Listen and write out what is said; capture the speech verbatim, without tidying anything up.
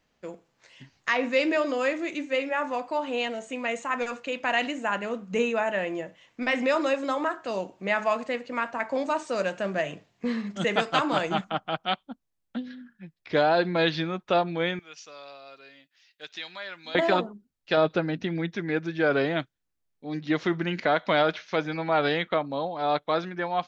Aí veio meu noivo e veio minha avó correndo, assim, mas sabe, eu fiquei paralisada, eu odeio aranha. Mas meu noivo não matou, minha avó que teve que matar com vassoura também. Você viu o tamanho. Cara, imagina o tamanho dessa aranha. Eu tenho uma irmã que ela, que ela também tem muito medo de aranha. Um dia eu fui brincar com ela, tipo, fazendo uma aranha com a mão, ela quase me deu uma